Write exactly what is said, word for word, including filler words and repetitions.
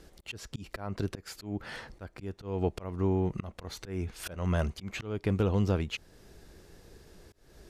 českých country textů, tak je to opravdu naprostý fenomén. Tím člověkem byl Honza Víč.